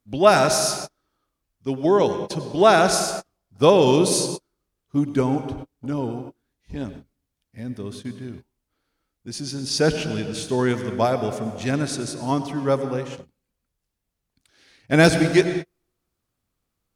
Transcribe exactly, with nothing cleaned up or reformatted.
bless the world, to bless those who don't know him and those who do. This is essentially the story of the Bible from Genesis on through Revelation. And as we get